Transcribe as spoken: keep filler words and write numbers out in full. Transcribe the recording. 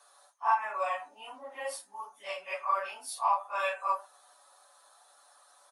However, numerous bootleg recordings offer a